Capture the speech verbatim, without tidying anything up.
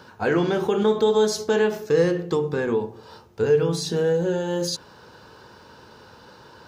A lo mejor no todo es perfecto, pero, pero sé.